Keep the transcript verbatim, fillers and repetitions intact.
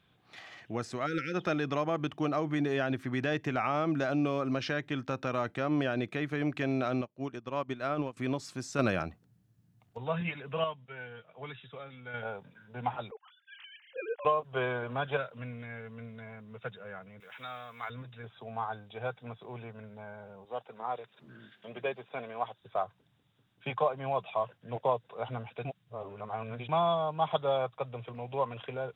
والسؤال عادةً الإضرابات بتكون أو بن يعني في بداية العام لأنه المشاكل تتراكم، يعني كيف يمكن أن نقول إضراب الآن وفي نصف السنة يعني؟ والله الإضراب أول شيء سؤال بمحله. الإضراب ما جاء من من مفاجأة، يعني إحنا مع المجلس ومع الجهات المسؤولة من وزارة المعارف من بداية السنة من واحد تسعة في قائمة واضحة نقاط إحنا محتاجين، ما ما حدا تقدم في الموضوع من خلال